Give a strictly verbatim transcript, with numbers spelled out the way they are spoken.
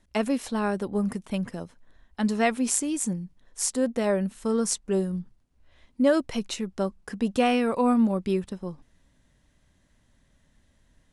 Every flower that one could think of, and of every season, stood there in fullest bloom. No picture book could be gayer or more beautiful.